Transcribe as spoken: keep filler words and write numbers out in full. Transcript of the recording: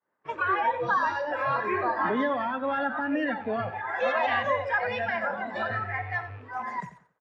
भैया आग वाला पानी रखो आप।